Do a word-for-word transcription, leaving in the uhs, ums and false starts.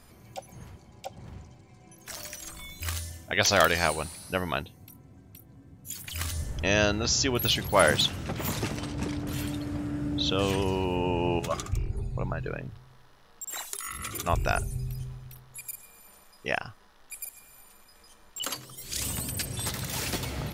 I guess I already have one. Never mind. And let's see what this requires. So, what am I doing? Not that. Yeah.